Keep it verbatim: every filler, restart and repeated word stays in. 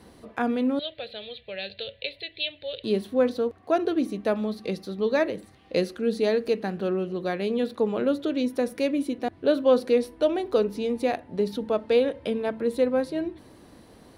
A menudo pasamos por alto este tiempo y esfuerzo cuando visitamos estos lugares. Es crucial que tanto los lugareños como los turistas que visitan los bosques tomen conciencia de su papel en la preservación